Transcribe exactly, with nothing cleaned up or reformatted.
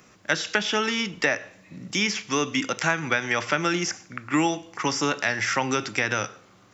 especially that this will be a time when your families grow closer and stronger together